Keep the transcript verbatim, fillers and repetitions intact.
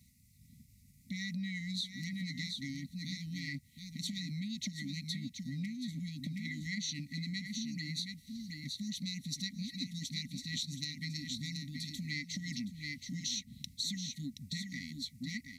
Bad news, running a gate going. By the way, that's why the military went to renewable fuel configuration in the mid forties. The first manifestation, one of the first manifestations of that being the vulnerable T twenty-eight Trojan, which served for decades, right?